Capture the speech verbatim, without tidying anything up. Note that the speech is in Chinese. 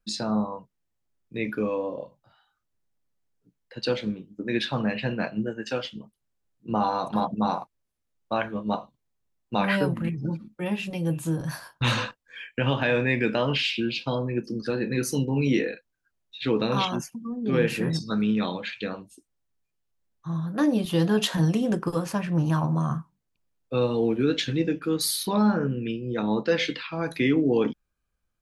像那个他叫什么名字？那个唱《南山南》的，他叫什么？马马哦，马马什么马马顺。我也不认，我不认识那个字。然后还有那个当时唱那个董小姐那个宋冬野，其实我当时啊，宋冬野是。对很喜欢民谣，是这样子。哦，那你觉得陈粒的歌算是民谣吗？呃，我觉得陈粒的歌算民谣，但是他给我